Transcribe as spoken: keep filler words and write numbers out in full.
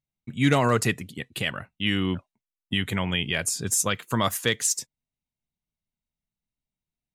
you don't rotate the camera. You you can only yeah. It's it's like from a fixed.